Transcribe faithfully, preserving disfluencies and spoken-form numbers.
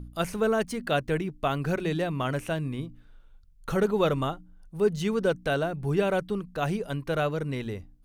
अस्वलाची कातडी पांघरलेल्या माणसांनी खड्गवर्मा व जीवदत्ताला भुयारातून काही अंतरावर नेले.